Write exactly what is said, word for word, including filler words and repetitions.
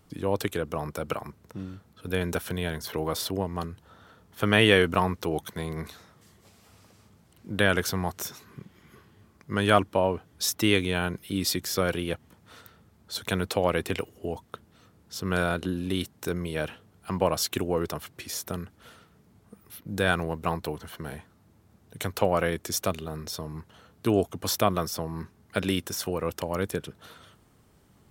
jag tycker att brant är brant. Mm. Så det är en definieringsfråga så, men för mig är ju brantåkning det är liksom att med hjälp av stegjärn, isyxa, rep så kan du ta dig till åk som är lite mer än bara skrå utanför pisten. Det är nog brantåkning för mig. Du kan ta dig till ställen som du åker på ställen som är lite svårare att ta dig till.